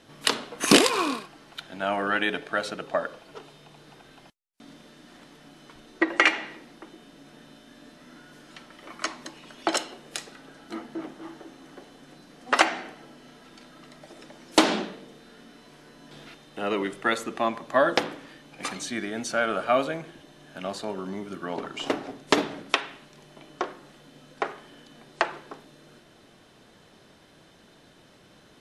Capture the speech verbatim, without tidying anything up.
And now we're ready to press it apart. Now that we've pressed the pump apart, I can see the inside of the housing and also remove the rollers.